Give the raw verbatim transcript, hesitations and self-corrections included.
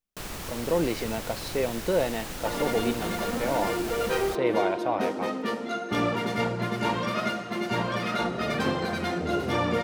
Kontrollisime, kas see on tõene, kas ohuhinnang on reaalne. See vajas aega.